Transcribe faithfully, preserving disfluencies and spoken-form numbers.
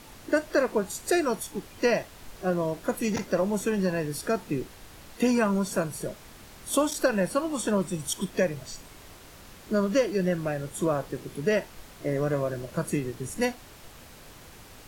だったらこれちっちゃいのを作って、あの、担いでいったら面白いんじゃないですかっていう提案をしたんですよ。そうしたらね、その年のうちに作ってありました。なので、よねんまえのツアーということで、えー、我々も担いでですね、